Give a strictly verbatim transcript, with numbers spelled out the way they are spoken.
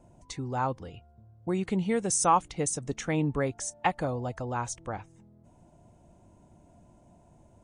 too loudly, where you can hear the soft hiss of the train brakes echo like a last breath.